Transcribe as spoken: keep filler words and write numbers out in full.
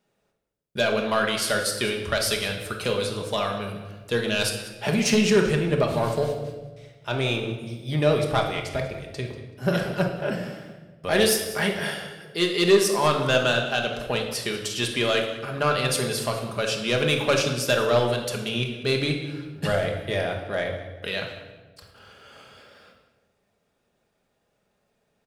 that when Marty starts doing press again for Killers of the Flower Moon, they're going to ask, have you changed your opinion about Marvel? I mean, you know he's probably expecting it too. But I just, I, it, it is on them at, at a point too, to just be like, I'm not answering this fucking question. Do you have any questions that are relevant to me, maybe? Right, yeah, right. But yeah.